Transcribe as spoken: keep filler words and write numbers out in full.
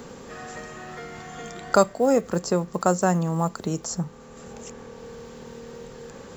какое противопоказание у мокрицы